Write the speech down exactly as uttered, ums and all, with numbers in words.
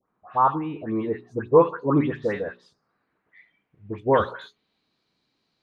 hobby. I mean, it's the book. Let me just say this: the works